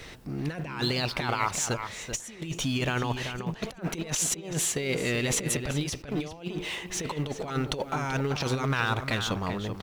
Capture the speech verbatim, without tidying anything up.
Nadal e Alcaraz si ritirano. Importanti le assenze, eh, le assenze per gli spagnoli, secondo quanto ha annunciato la marca, insomma un